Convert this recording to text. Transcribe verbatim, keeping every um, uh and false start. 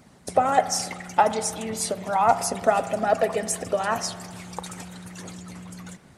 spots, I just used some rocks and propped them up against the glass.